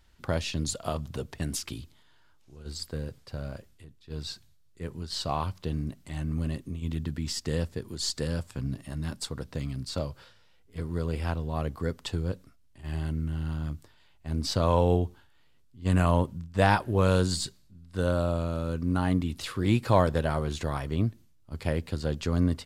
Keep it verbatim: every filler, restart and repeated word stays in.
impressions of the Penske was that uh, it just it was soft, and, and when it needed to be stiff, it was stiff, and, and that sort of thing. And so it really had a lot of grip to it, and uh, and so you know that was the ninety-three car that I was driving. Okay, because I joined the